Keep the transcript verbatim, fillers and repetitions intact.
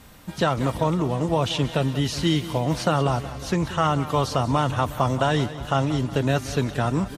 จากนครหลวงวอชิงตันดีซีของสหรัฐซึ่งท่านก็สามารถรับฟังได้ทางอินเทอร์เน็ตเช่นกัน